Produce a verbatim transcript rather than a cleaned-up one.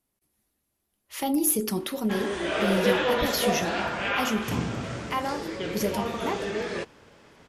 Fanny s'étant tournée et ayant aperçu Jean, ajouta: — Alors, vous êtes en promenade?